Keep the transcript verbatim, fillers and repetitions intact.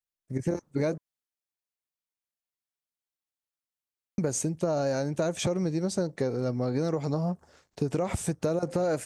بجد بجد. بس انت يعني انت عارف شرم دي مثلا ك- لما جينا رحناها تتراح في التلات في